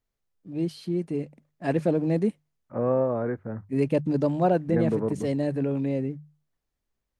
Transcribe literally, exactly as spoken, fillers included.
بالشيتي. عارفها الأغنية دي؟ اه عارفها. دي كانت مدمرة الدنيا جامدة في برضه. التسعينات الأغنية دي.